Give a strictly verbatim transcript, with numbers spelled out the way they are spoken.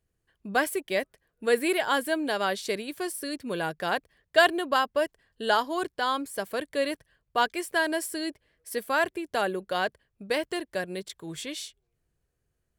بسہِ كیٚتھ ؤزیٖرِ اعظم نواز شٔریٖفس سۭتۍ مُلاقات کرنہٕ باپتھ لاہور تام سفر کٔرِتھ پٲکِستانس سۭتۍ سِفارتی تعلُقات بہتر کرنٕچ کوٗشِش ۔